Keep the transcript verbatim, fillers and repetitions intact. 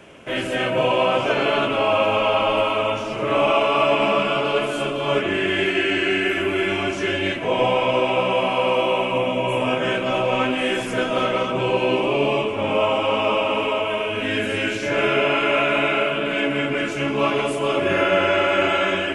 Благословен.